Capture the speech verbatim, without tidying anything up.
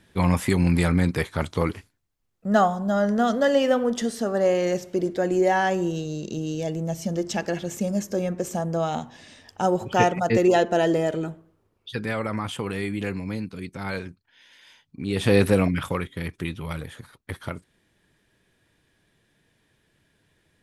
conocido mundialmente, Eckhart Tolle. No, no, no, no he leído mucho sobre espiritualidad y, y alineación de chakras. Recién estoy empezando a, a buscar Ese, material para leerlo. ese te habla más sobre vivir el momento y tal. Y ese es de los mejores que hay espirituales, Eckhart.